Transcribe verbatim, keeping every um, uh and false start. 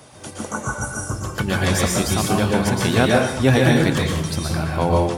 今日係十月三十一號星期一，而家喺香港嘅時間好。